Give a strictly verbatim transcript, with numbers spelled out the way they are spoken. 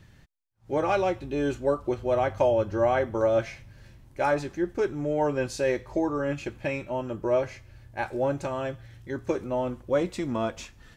What I like to do is work with what I call a dry brush. Guys, if you're putting more than, say, a quarter inch of paint on the brush at one time, you're putting on way too much.